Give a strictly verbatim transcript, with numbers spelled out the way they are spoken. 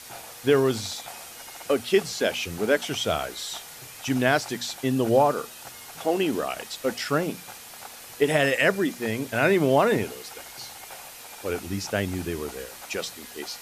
there was a kids session with exercise, gymnastics in the water, pony rides, a train. It had everything, and I didn't even want any of those things. But at least I knew they were there, just in case